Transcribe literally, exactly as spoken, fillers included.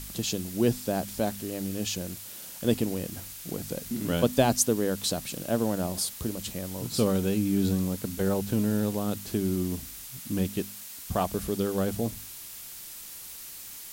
competition with that factory ammunition, and they can win with it. Right. But that's the rare exception. Everyone else pretty much hand loads. So are they using like a barrel tuner a lot to make it proper for their rifle?